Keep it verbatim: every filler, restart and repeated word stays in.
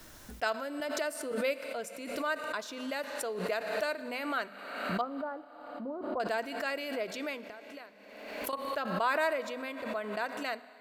तमन्नाच्या सुरवेक अस्तित्वांत आशिल्ल्या चवद्यात्तर नेमांत बंगाल मूळ पदाधिकारी रेजिमेंटांतल्यान फकत बारा रेजिमेंट बंडांतल्यान